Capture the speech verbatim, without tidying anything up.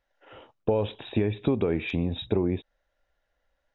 Post siaj studoj ŝi instruis.